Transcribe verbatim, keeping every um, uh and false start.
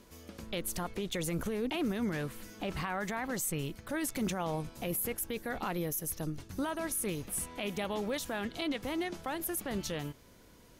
Its top features include a moonroof, a power driver's seat, cruise control, a six-speaker audio system, leather seats, a double wishbone independent front suspension.